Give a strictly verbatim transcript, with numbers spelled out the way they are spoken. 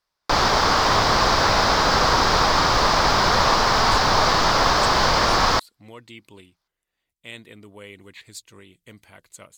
more deeply and in the way in which history impacts us.